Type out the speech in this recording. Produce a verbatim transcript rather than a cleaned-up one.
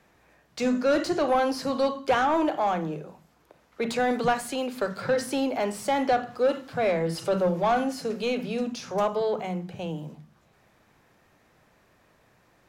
Do good to the ones who look down on you. Return blessing for cursing and send up good prayers for the ones who give you trouble and pain.